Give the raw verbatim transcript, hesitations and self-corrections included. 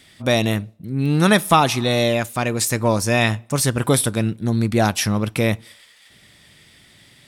Bene, non è facile fare queste cose, eh. Forse è per questo che non mi piacciono, perché